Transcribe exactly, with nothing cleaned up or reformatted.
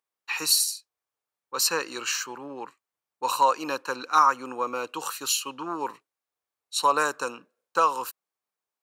حس وسائر الشرور وخائنة الأعين وما تخفي الصدور، صلاة تغفر